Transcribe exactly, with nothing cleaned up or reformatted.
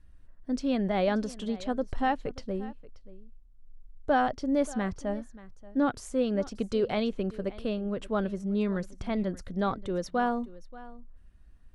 and he and they understood each other perfectly. But in this matter, not seeing that he could do anything for the king which one of his numerous attendants could not do as well,